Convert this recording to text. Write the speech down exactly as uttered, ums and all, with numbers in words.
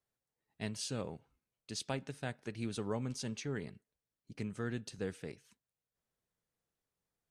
And so, despite the fact that he was a Roman centurion, he converted to their faith.